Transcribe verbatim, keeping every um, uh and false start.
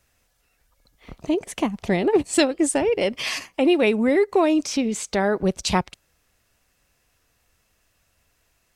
Thanks, Catherine. I'm so excited. Anyway, we're going to start with chapter